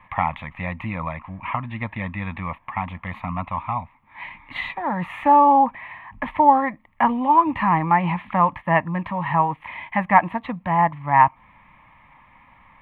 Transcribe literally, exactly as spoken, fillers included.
project, the idea? Like, how did you get the idea to do a project based on mental health? Sure. So for a long time, I have felt that mental health has gotten such a bad rap